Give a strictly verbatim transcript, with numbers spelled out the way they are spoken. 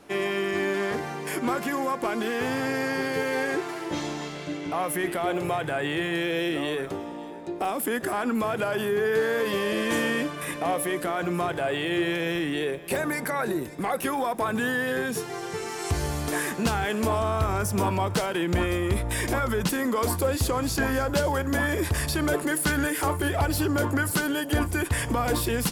Makiwa Pandi, African mother, yeah. African mother, yeah. African mother, yeah. Chemically, Makiwa Pandi. Nine months, mama carry me. Everything goes station, she are there with me. She make me feel happy and she make me feel guilty, but she's